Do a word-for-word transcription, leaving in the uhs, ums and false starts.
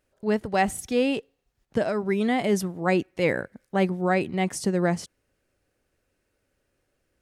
with Westgate, the arena is right there, like right next to the restaurant.